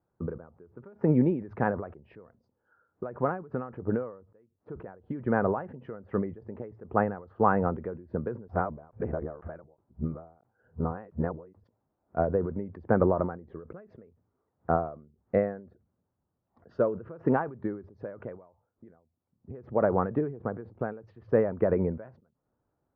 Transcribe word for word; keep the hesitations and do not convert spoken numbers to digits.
a bit about this. The first thing you need is kind of like insurance. Like when I was an entrepreneur, they took out a huge amount of life insurance from me just in case the plane I was flying on to go do some business outbound, they got incredible. Now, uh, they would need to spend a lot of money to replace me. Um, and so the first thing I would do is to say, okay, well, you know, here's what I want to do. Here's my business plan. Let's just say I'm getting investment.